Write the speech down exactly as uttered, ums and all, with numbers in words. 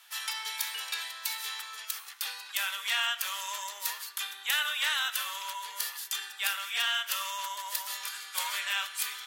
Yano yano, yano yano, yano yano, going out to